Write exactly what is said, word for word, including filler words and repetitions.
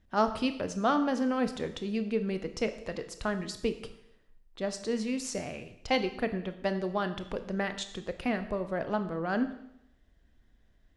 I'll keep as mum as an oyster till you give me the tip that it's time to speak. Just as you say, Teddy couldn't have been the one to put the match to the camp over at Lumber Run."